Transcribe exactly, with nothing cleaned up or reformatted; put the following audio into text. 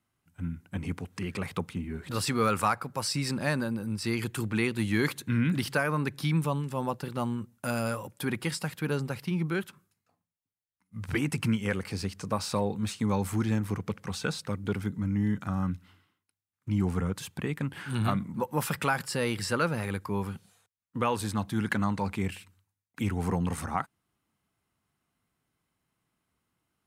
een, een hypotheek legt op je jeugd. Dat zien we wel vaak op assisen. Hè? Een, een zeer getroubleerde jeugd. Mm-hmm. Ligt daar dan de kiem van, van wat er dan uh, op tweede kerstdag twintig achttien gebeurt? Weet ik niet, eerlijk gezegd. Dat zal misschien wel voer zijn voor op het proces. Daar durf ik me nu uh, niet over uit te spreken. Mm-hmm. Um, wat, wat verklaart zij hier zelf eigenlijk over? Wel, ze is natuurlijk een aantal keer hierover ondervraagd.